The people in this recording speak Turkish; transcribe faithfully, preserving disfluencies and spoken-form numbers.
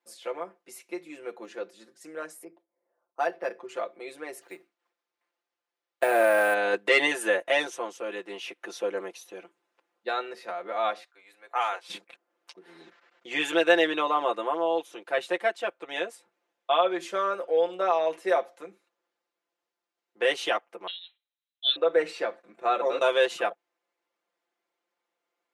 sıçrama, bisiklet yüzme koşu atıcılık jimnastik, halter koşu atma yüzme eskrim. Ee, Denizli en son söylediğin şıkkı söylemek istiyorum. Yanlış abi. A şıkkı yüzme koşu. A şıkkı. Yüzmeden emin olamadım ama olsun. Kaçta kaç yaptım Yaz? Abi şu an onda altı yaptın. beş yaptım. Onda beş yaptım pardon. Onda beş yaptım.